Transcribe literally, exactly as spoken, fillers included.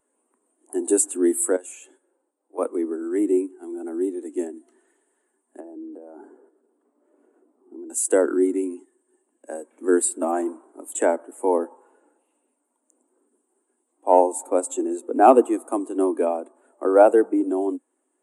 And just to refresh what we were reading, I'm going to read it again. And uh, I'm going to start reading at verse nine of chapter four. Paul's question is, "But now that you have come to know God, or rather be known